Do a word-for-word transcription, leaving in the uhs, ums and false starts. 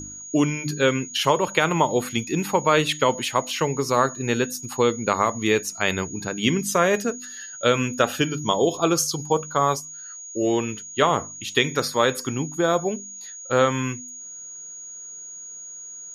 Und ähm, schau doch gerne mal auf LinkedIn vorbei. Ich glaube, ich habe es schon gesagt in den letzten Folgen, da haben wir jetzt eine Unternehmensseite. Ähm, da findet man auch alles zum Podcast. Und ja, ich denke, das war jetzt genug Werbung. Ähm,